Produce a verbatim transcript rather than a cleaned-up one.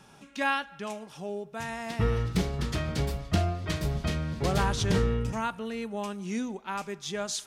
God, don't hold back. Well, I should probably warn you, I'll be just